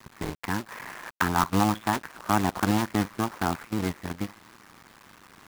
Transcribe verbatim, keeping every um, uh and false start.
c'est qu'un. Alors Montchac sera la première station à offrir des services